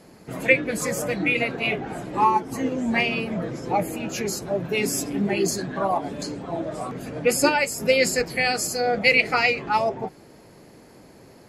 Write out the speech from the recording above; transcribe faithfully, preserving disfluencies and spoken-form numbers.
Frequency stability are two main uh, features of this amazing product. Besides this, it has uh, very high output.